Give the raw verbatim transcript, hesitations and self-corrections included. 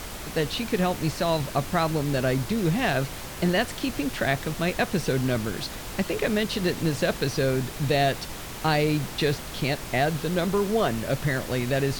that she could help me solve a problem that I do have, and that's keeping track of my episode numbers. I think I mentioned it in this episode that I just can't add the number one, apparently. That is